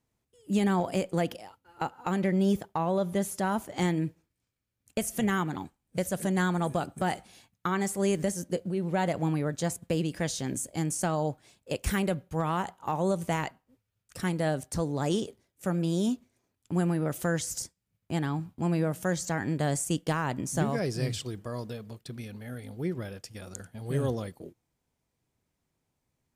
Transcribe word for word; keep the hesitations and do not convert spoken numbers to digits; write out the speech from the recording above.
you know, it like uh, underneath all of this stuff. And it's phenomenal. It's a phenomenal book. But honestly, this is we read it when we were just baby Christians. And so it kind of brought all of that kind of to light for me when we were first, you know, when we were first starting to seek God. And so you guys actually borrowed that book to me and Mary, and we read it together, and we yeah. were like,